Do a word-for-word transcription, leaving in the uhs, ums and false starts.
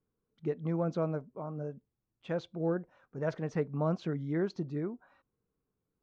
get new ones on the on the chessboard, but that's going to take months or years to do.